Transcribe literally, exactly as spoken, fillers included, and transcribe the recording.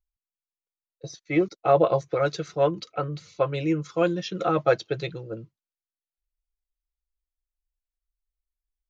Es fehlt aber auf breiter Front an familienfreundlichen Arbeitsbedingungen.